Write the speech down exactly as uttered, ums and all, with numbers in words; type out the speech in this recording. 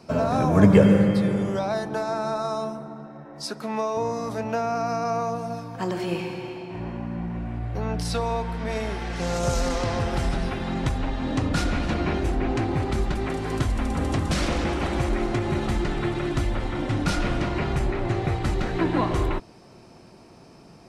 and we're together. So come over now. I love you. And talk me down. What?